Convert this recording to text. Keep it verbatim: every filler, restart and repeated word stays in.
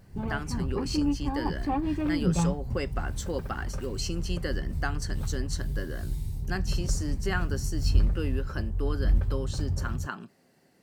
当成有心机的人，那有时候会把错把有心机的人当成真诚的人。那其实这样的事情对于很多人都是常常